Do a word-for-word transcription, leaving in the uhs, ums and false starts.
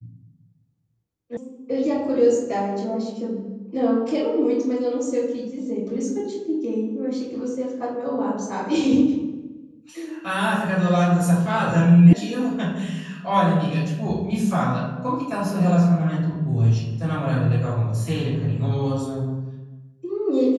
Eu tenho a curiosidade, eu acho que eu não, eu quero muito, mas eu não sei o que dizer. Por isso que eu te liguei. Eu achei que você ia ficar do meu lado, sabe? Ah, fica do lado da safada? Mentira. Olha, amiga, tipo, me fala, como que tá o seu relacionamento hoje? Teu namorado é legal com você? Ele é carinhoso?